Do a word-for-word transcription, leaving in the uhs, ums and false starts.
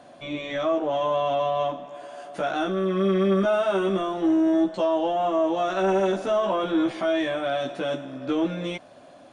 يرى فأما من طغى وآثر الحياة الدنيا